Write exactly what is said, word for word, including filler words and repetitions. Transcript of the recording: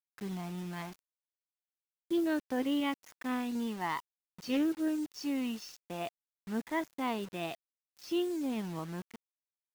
くなります。火の取り扱いには十分注意して無火災で新年を迎え